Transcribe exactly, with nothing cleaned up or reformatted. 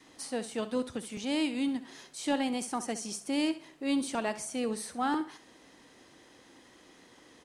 sur d'autres sujets, une sur les naissances assistées, une sur l'accès aux soins.